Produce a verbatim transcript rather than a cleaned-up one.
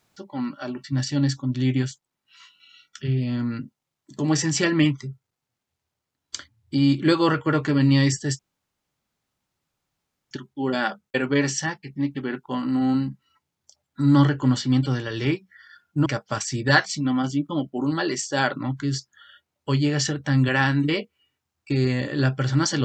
con alucinaciones, con delirios, eh, como esencialmente. Y luego recuerdo que venía esta estructura perversa que tiene que ver con un no reconocimiento de la ley, no capacidad, sino más bien como por un malestar, ¿no? Que es, o llega a ser tan grande que la persona se lo